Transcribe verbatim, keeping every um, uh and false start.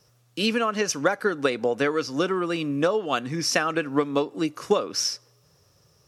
Even on his record label, there was literally no one who sounded remotely close.